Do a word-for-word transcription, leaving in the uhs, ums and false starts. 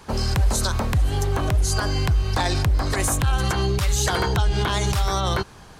It's not, it's not, I'll press, shut on my own.